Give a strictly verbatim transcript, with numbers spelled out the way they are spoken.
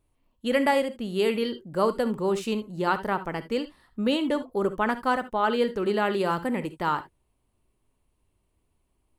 இரண்டாயிரத்தி ஏழில் கௌதம் கோஷின் யாத்ரா படத்தில் மீண்டும் ஒரு பணக்கார பாலியல் தொழிலாளியாக நடித்தார்.